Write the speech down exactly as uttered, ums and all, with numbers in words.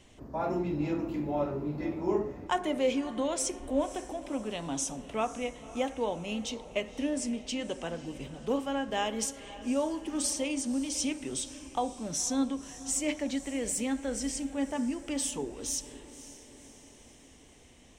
Para o mineiro que mora no interior, a T V Rio Doce conta com programação própria e atualmente é transmitida para Governador Valadares e outros seis municípios, alcançando cerca de trezentas e cinquenta mil pessoas.